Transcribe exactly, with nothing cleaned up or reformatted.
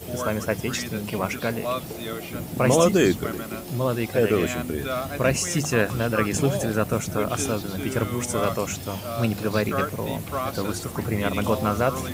Мы с вами соотечественники, ваши коллеги. Простите, молодые коллеги. Молодые коллеги. Это очень приятно. Простите, да, дорогие слушатели, за то, что, особенно петербуржцы, за то, что мы не поговорили про эту выставку примерно год назад.